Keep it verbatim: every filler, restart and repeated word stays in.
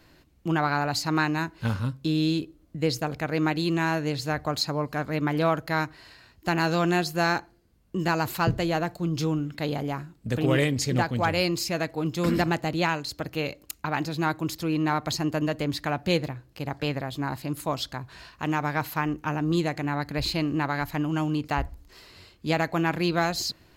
una vegada a la setmana uh-huh. i des del carrer Marina, des de qualsevol carrer Mallorca, te n'adones de, de la falta ja de conjunt que hi ha allà. De Primer, coherència, no de conjunt. De coherència, de conjunt, de materials, perquè abans es anava construint, anava passant tant de temps que la pedra, que era pedra, es anava fent fosca, anava agafant, a la mida que anava creixent, anava agafant una unitat. I ara quan arribes